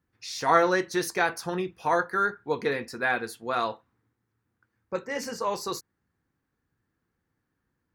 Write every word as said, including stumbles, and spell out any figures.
Charlotte just got Tony Parker. We'll get into that as well. But this is also